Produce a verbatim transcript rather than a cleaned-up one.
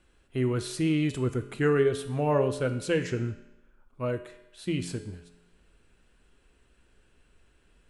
He was seized with a curious moral sensation, like seasickness.